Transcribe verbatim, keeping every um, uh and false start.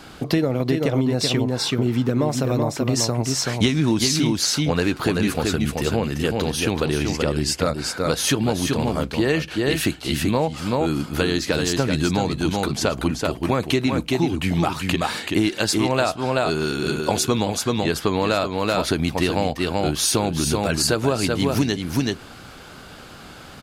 dans leur détermination. Mais évidemment, ça va dans tous les sens. Il y a eu aussi, aussi on avait prévenu François Mitterrand, on a dit attention, Valéry Giscard d'Estaing va sûrement vous tendre un piège. Effectivement, euh, Valéry Giscard d'Estaing lui demande, demande comme ça, brûle pour point, quel est le cours du marque. Et à ce moment-là, euh, en ce moment, en ce moment, et à ce moment-là, François Mitterrand euh, semble ne pas le savoir. Il dit vous n'êtes, vous n'êtes